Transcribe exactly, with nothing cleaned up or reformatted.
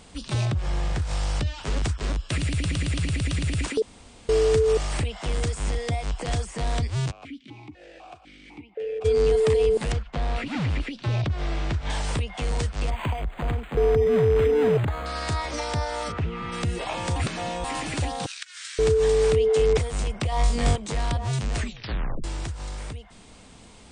Freak it. Freaky with stilettos on. In your favorite thong. Freak it. Freak it with your headphones on. Freak it cause you got no job.